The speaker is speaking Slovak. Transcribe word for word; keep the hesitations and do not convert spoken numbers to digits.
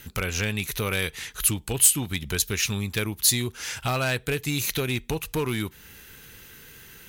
pre ženy, ktoré chcú podstúpiť bezpečnú interrupciu, ale aj pre tých, ktorí podporujú